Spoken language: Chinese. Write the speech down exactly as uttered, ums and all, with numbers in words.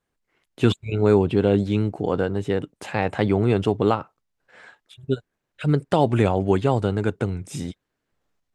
就是因为我觉得英国的那些菜它永远做不辣，就是他们到不了我要的那个等级。